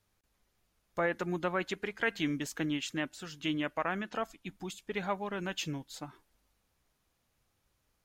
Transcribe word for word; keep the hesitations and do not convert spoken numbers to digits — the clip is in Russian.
Поэтому давайте прекратим бесконечные обсуждения параметров и пусть переговоры начнутся.